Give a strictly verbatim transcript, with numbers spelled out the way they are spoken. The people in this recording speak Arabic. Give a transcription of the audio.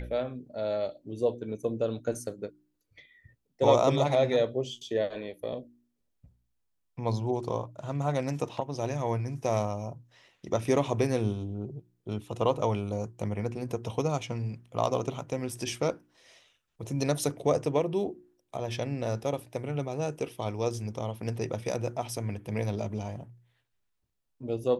فاهم؟ آه بالظبط، النظام ده المكثف ده هو طلع اهم كل حاجه ان حاجه يا بوش يعني، فاهم؟ مظبوط. اه اهم حاجه ان انت تحافظ عليها، وان انت يبقى في راحه بين ال- الفترات او التمرينات اللي انت بتاخدها، عشان العضله تلحق تعمل استشفاء، وتدي نفسك وقت برضو علشان تعرف التمرين اللي بعدها ترفع الوزن، تعرف ان انت يبقى في اداء احسن من التمرين اللي قبلها يعني. بالظبط.